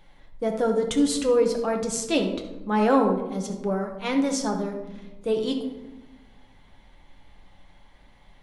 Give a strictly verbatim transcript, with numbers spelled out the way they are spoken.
that though the two stories are distinct, my own, as it were, and this other, they equal